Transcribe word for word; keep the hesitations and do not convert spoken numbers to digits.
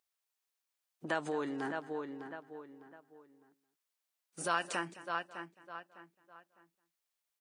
Довольно, довольно, довольно, довольно. Zaten, zaten, zaten, zaten.